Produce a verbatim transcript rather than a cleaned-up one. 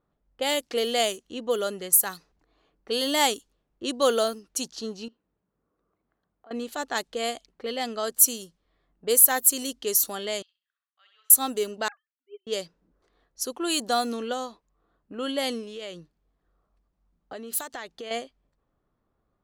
Kekelelai ibolon desa, kelelai ibolon tichinyi. Onifatake kelelai ngoti besati likesuanlai oyosonbengba belie. Sukulu idonulo lulenliei. Onifatake